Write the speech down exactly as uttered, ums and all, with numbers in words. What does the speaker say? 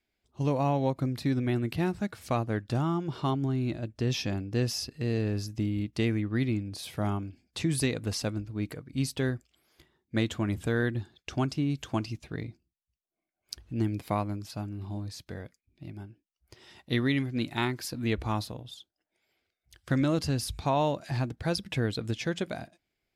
Hello all, welcome to the Manly Catholic, Father Dom Homily Edition. This is the daily readings from Tuesday of the seventh week of Easter, May twenty-third, twenty twenty-three. In the name of the Father, and the Son, and the Holy Spirit. Amen. A reading from the Acts of the Apostles. From Miletus, Paul had the presbyters of the church of